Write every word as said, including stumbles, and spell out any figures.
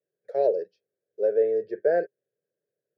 college, living in Japan